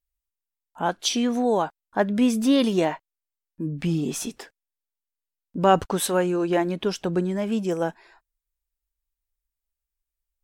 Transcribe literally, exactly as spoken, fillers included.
От чего? От безделья. Бесит. Бабку свою я не то чтобы ненавидела,